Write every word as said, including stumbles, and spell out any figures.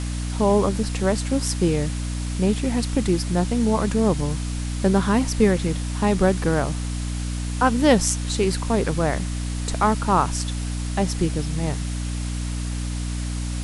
whole of this terrestrial sphere, nature has produced nothing more adorable than the high-spirited, high-bred girl. Of this she is quite aware. To our cost, I speak as a man.